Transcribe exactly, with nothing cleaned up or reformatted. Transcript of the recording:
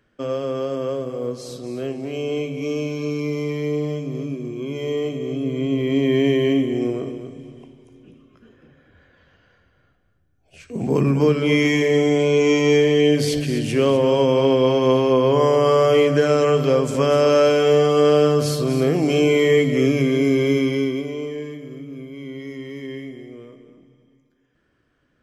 چو بلبلیست که جای در قفس نمیگیرد،